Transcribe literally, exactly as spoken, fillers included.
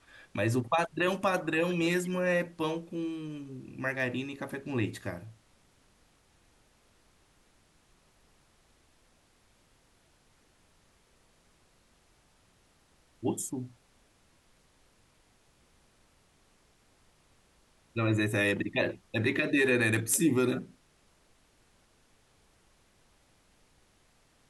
Mas o padrão, padrão mesmo é pão com margarina e café com leite, cara. Osso? Não, mas essa é brincadeira, é brincadeira, né? Não é possível, né?